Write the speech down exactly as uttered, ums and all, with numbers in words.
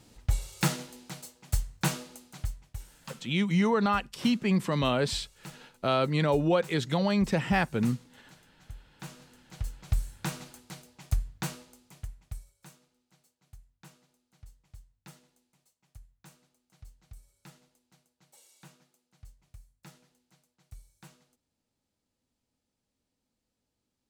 You you are not keeping from us, um, you know, what is going to happen.